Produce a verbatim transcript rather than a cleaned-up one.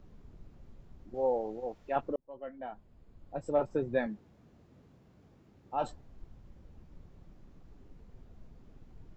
वो वो क्या प्रोपेगेंडा, अस वर्सेस देम। आज